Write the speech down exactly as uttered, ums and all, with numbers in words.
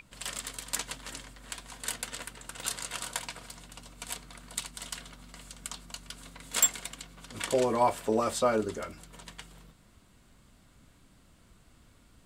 And pull it off the left side of the gun.